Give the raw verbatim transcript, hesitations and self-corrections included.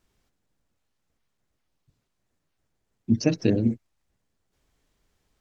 Com certeza.